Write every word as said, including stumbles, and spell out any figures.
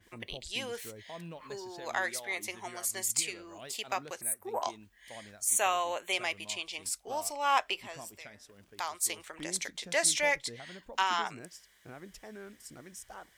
youth who are experiencing homelessness to keep up with school. So they might be changing schools a lot because they're bouncing from district to district. Um, and having tenants and having staff.